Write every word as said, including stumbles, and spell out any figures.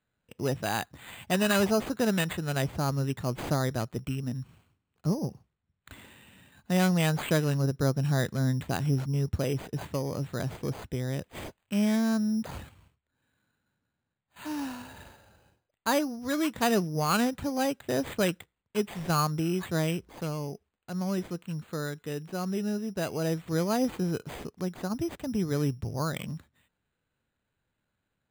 with that. And then I was also going to mention that I saw a movie called Sorry About the Demon. Oh. A young man struggling with a broken heart learns that his new place is full of restless spirits. And I really kind of wanted to like this. Like, it's zombies, right? So I'm always looking for a good zombie movie, but what I've realized is that, like, zombies can be really boring.